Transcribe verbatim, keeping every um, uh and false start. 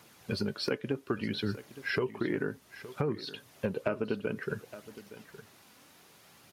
is an executive producer, show creator, host, and avid adventurer.